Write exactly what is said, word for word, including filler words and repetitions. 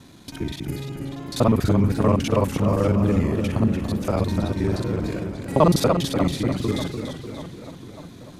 hundreds of thousands of years ago.